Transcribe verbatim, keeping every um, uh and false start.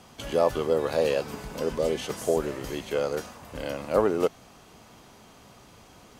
Jobs I've ever had. Everybody's supportive of each other, and I really look